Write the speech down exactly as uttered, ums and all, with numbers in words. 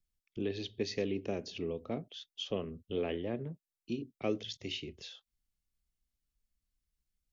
Les especialitats locals són la llana i altres teixits.